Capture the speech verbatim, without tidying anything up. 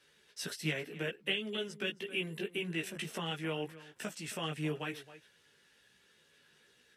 sixty-eight. But England's bid to end, to end their fifty-five-year-old, fifty-five-year wait